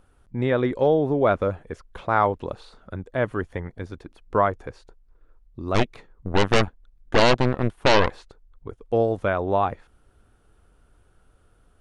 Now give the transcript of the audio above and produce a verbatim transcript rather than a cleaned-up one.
Nearly all the weather is cloudless, and everything is at its brightest. Lake, river, garden and forest, with all their life.